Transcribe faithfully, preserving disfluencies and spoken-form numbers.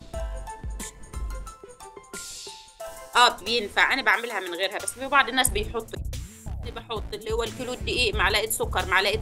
اه بينفع، انا بعملها من غيرها، بس في بعض الناس بيحطوا، بحط اللي هو الكيلو دقيق، معلقه سكر، معلقه